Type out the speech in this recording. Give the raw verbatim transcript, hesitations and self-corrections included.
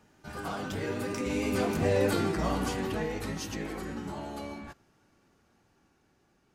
Until the King of Heaven comes to take his children home.